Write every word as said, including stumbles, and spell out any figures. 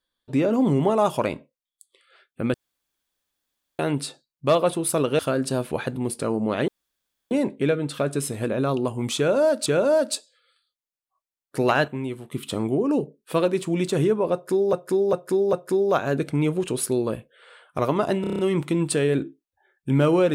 ديالهم هما الاخرين. لما كانت باغا توصل غير خالتها في واحد المستوى معين، الا بنت خالتها سهل عليها الله ومشات شات طلعت النيفو كيف تنقولوا، فغادي تولي حتى هي باغا تطلع تطلع تطلع تطلع هذاك النيفو توصل ليه، رغم انه يمكن حتى الموارد